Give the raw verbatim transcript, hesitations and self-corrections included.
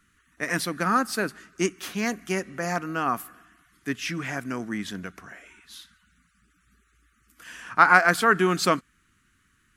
And so God says it can't get bad enough that you have no reason to praise. I, I started doing something